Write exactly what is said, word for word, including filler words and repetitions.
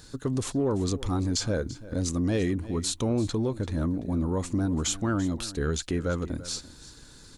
of the floor was upon his head, as the maid, who had stolen to look at him when the rough men were swearing upstairs, gave evidence.